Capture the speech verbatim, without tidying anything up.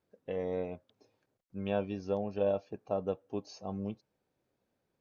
É, minha visão já é afetada, putz, há muito.